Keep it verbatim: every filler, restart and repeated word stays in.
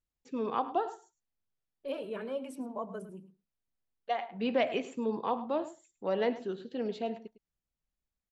اسم مقبس. ايه يعني ايه جسم مقبض دي؟ لا، بيبقى اسمه مقبس ولا انت تقصدي المشلتت؟